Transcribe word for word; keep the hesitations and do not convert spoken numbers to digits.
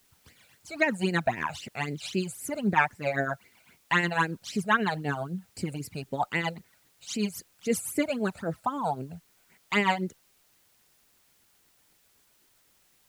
So you've got Zena Bash, and she's sitting back there, and um, she's not an unknown to these people, and she's just sitting with her phone, and